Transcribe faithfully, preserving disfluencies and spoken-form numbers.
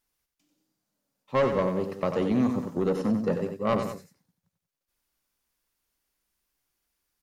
Paul Warwick war der jüngere Bruder von Derrick Warwick.